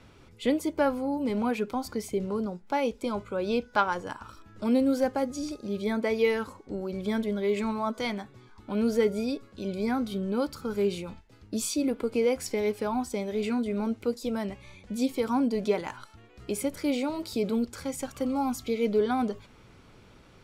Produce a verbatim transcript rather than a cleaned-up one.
Je ne sais pas vous, mais moi je pense que ces mots n'ont pas été employés par hasard. On ne nous a pas dit « il vient d'ailleurs » ou « il vient d'une région lointaine ». On nous a dit « il vient d'une autre région ». Ici, le Pokédex fait référence à une région du monde Pokémon, différente de Galar. Et cette région, qui est donc très certainement inspirée de l'Inde,